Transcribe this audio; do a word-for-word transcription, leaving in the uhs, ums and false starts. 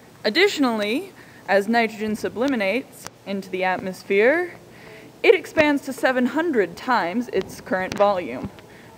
Additionally, as nitrogen sublimates into the atmosphere, it expands to seven hundred times its current volume.